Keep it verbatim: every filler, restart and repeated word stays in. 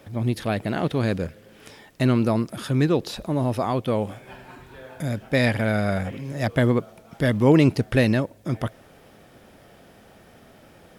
nog niet gelijk een auto hebben. En om dan gemiddeld anderhalve auto uh, per, uh, ja, per, per woning te plannen, een park-